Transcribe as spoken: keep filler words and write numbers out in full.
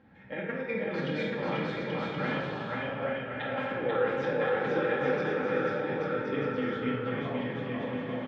And everything was just fine, just fine, right? Right? But afterwards, afterwards, it's it's it's it's it's it's it's it's it's it's it's it's it's it's